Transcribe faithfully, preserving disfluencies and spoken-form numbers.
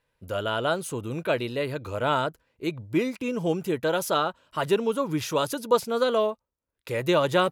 दलालान सोदून काडिल्ल्या ह्या घरांत एक बिल्ट इन होम थिएटर आसा हाचेर म्हजो विश्वासच बसना जालो. केदें अजाप!